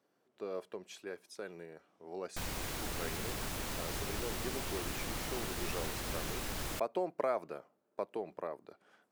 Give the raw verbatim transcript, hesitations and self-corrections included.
в том числе официальные власти Украины, со времен Януковича еще он убежал из страны. Потом, правда, потом, правда,